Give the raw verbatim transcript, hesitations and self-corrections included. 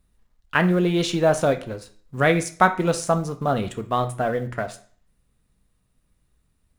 Annually issue their circulars, raise fabulous sums of money to advance their interest.